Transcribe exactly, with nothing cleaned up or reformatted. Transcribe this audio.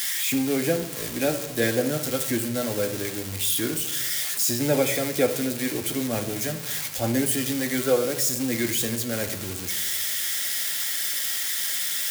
Şimdi hocam biraz değerlendiren taraf gözünden olayları görmek istiyoruz. Sizinle başkanlık yaptığınız bir oturum vardı hocam. Pandemi sürecini de göze alarak sizin de görüşlerinizi merak ediyoruz hocam.